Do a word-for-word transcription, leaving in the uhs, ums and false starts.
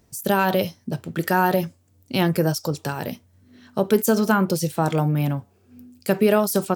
estrarre, da pubblicare e anche da ascoltare. Ho pensato tanto se farla o meno. Capirò se ho fatto